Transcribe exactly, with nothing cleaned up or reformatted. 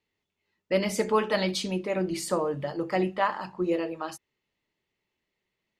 Venne sepolta nel cimitero di Solda, località a cui era rimasta.